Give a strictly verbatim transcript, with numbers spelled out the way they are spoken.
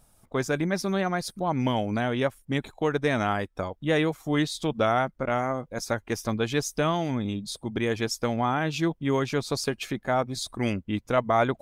coisa ali, mas eu não ia mais com a mão, né? Eu ia meio que coordenar e tal. E aí eu fui estudar para essa questão da gestão e descobri a gestão ágil e hoje eu sou certificado Scrum e trabalho